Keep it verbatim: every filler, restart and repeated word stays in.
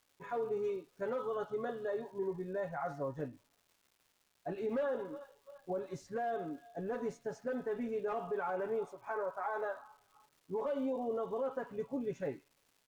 حوله كنظرة من لا يؤمن بالله عز وجل. الإيمان والإسلام الذي استسلمت به لرب العالمين سبحانه وتعالى يغير نظرتك لكل شيء.